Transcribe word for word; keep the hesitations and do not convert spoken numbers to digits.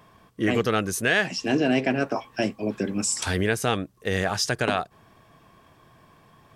いうことなんですね。大事なんじゃないかなと、はい、思っております。はい、皆さん、えー、明日から